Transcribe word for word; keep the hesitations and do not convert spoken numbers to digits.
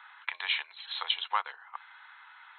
conditions such as weather.